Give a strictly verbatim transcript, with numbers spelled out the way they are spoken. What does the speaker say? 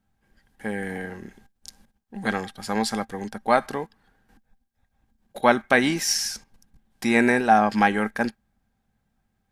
Eh, bueno, nos pasamos a la pregunta cuatro. ¿Cuál país tiene la mayor cantidad